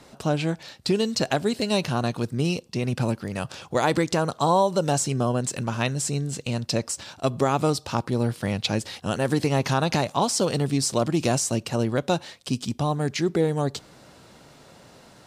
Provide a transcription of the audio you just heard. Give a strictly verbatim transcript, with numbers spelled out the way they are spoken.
pleasure? Tune in to Everything Iconic with me, Danny Pellegrino, where I break down all the messy moments and behind-the-scenes antics of Bravo's popular franchise. And on Everything Iconic, I also interview celebrity guests like Kelly Ripa, Keke Palmer, Drew Barrymore,